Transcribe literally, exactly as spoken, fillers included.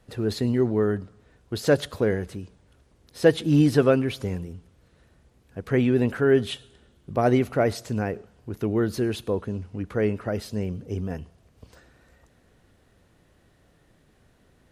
to us in your word with such clarity, such ease of understanding. I pray you would encourage the body of Christ tonight with the words that are spoken. We pray in Christ's name, amen.